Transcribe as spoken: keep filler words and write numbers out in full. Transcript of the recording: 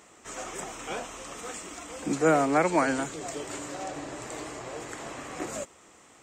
Да, нормально.